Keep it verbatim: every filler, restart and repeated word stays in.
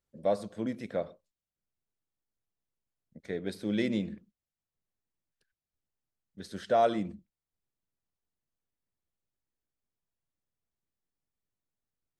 Warst du Politiker? Okay, bist du Lenin? Bist du Stalin?